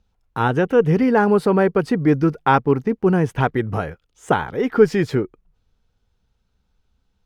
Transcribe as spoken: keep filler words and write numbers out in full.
आज त धेरै लामो समयपछि विद्युत आपूर्ति पुनः स्थापित भयो। साह्रै खुसी छु।